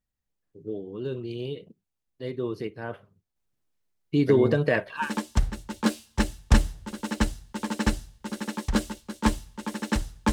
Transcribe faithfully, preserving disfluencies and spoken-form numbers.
โอ้โหเรื่องนี้ได้ดูสิครับพี่เป็นดูตั้งแต่ภาค